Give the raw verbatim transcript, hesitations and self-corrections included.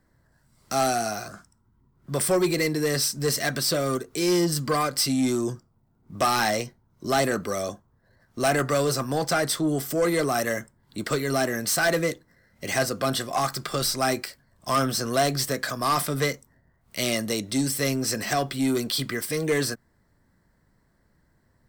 Uh, before we get into this, this episode is brought to you by Lighter Bro. Lighter Bro is a multi-tool for your lighter. You put your lighter inside of it. It has a bunch of octopus-like arms and legs that come off of it, and they do things and help you and keep your fingers